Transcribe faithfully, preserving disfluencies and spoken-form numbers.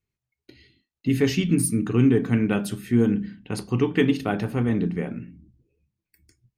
Die verschiedensten Gründe können dazu führen, dass Produkte nicht weiter verwendet werden.